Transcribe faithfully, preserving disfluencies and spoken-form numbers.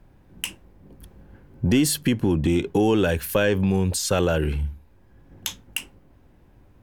Dis people dey owe like five months salary.